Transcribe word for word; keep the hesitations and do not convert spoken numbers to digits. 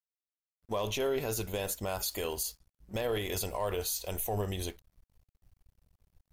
While Jerry has advanced math skills, Mary is an artist and former music